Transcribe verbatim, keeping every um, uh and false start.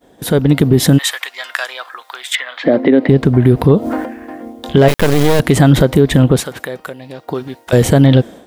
Soybean के बेचने सटीक जानकारी आप लोग को इस चैनल से आती रहती है, तो वीडियो को लाइक कर दीजिएगा। किसान साथियों, चैनल को सब्सक्राइब करने का कोई भी पैसा नहीं लगता।